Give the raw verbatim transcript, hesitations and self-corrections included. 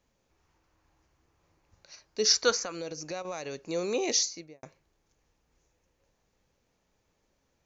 ты что со мной разговаривать не умеешь себя